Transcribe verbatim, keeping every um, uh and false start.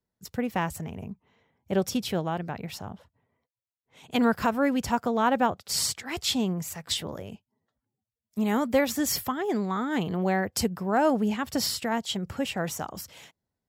It's pretty fascinating. It'll teach you a lot about yourself. In recovery, we talk a lot about stretching sexually. You know, there's this fine line where to grow, we have to stretch and push ourselves.